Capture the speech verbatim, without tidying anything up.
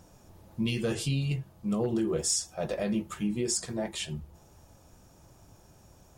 Neither he nor Lewis had any previous connection.